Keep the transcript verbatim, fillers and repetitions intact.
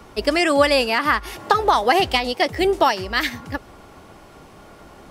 ก็ไม่รู้อะไรอย่างเงี้ยค่ะต้องบอกว่าเหตุการณ์นี้เกิดขึ้นบ่อยมาก